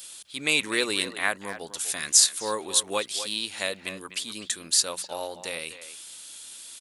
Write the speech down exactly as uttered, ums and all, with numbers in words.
He made really an admirable defense, for it was what he had been repeating to himself all day.